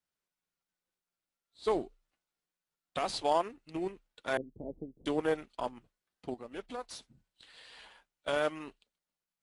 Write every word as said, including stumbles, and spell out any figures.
So, das waren nun ein paar Funktionen am Programmierplatz. Ähm,